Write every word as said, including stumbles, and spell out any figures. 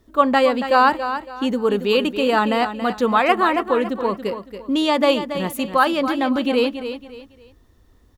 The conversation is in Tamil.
கொண்டாயா விகார், இது ஒரு வேடிக்கையான மற்றும் அழகான பொழுதுபோக்கு. நீ அதை ரசிப்பாய் என்று நம்புகிறேன்.